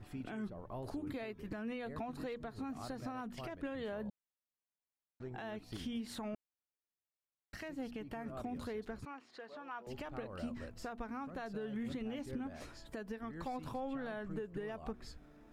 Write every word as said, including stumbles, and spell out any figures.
un coup qui a été donné contre les personnes en situation de handicap, là, il y a euh, qui sont très inquiétants contre les personnes en situation de handicap là, qui s'apparentent à de l'eugénisme, c'est-à-dire un contrôle de, de la population.